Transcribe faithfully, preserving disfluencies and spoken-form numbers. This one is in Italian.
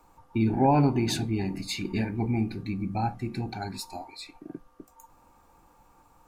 Il ruolo dei sovietici è argomento di dibattito tra gli storici.